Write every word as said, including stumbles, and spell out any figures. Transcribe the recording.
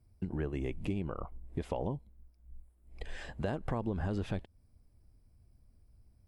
isn't really a gamer. You follow? That problem has affected